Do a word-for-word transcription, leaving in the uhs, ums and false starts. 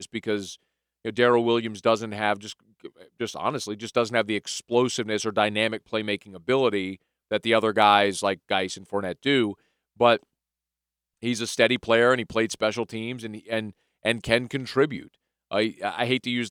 just because you know, Darrell Williams doesn't have just just honestly just doesn't have the explosiveness or dynamic playmaking ability that the other guys like Geis and Fournette do. But he's a steady player, and he played special teams, and and and can contribute. I I hate to use